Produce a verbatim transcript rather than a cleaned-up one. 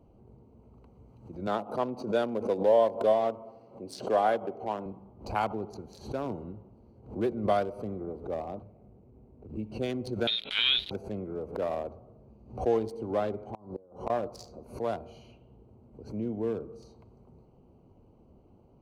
He did not come to them with the law of God inscribed upon tablets of stone, written by the finger of God, but he came to them with the finger of God, poised to write upon their hearts of flesh with new words.